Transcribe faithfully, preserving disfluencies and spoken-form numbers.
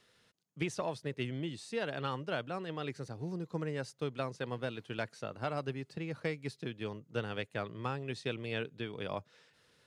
Vissa avsnitt är ju mysigare än andra. Ibland är man liksom så här, oh, nu kommer en gäst, och ibland så är man väldigt relaxad. Här hade vi ju tre skägg i studion den här veckan. Magnus Hjelmér, du och jag.